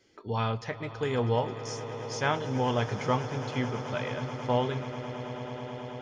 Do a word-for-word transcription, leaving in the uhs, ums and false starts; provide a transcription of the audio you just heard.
while technically a waltz, sounded more like a drunken tuba player falling